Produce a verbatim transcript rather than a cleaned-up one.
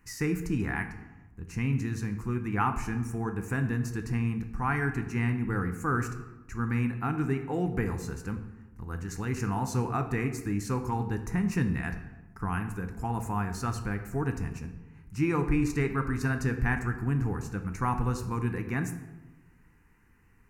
Safety Act. The changes include the option for defendants detained prior to January first to remain under the old bail system. The legislation also updates the so-called detention net, crimes that qualify a suspect for detention. G O P State Representative Patrick Windhorst of Metropolis voted against